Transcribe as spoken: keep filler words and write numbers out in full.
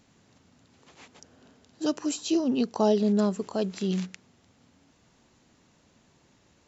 запусти уникальный навык один